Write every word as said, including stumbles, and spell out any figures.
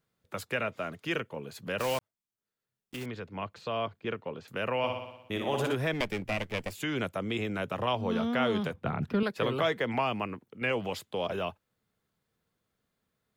tässä kerätään kirkollisveroa, ihmiset maksaa kirkollisveroa, niin on se nyt hemmetin tärkeää syynätä, mihin näitä rahoja mm, käytetään. Kyllä, Siellä kyllä. on kaiken maailman neuvostoa ja